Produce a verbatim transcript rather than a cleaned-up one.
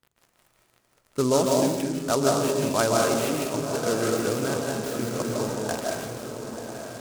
The lawsuit alleged violation of the Arizona Anti-Competitive Act.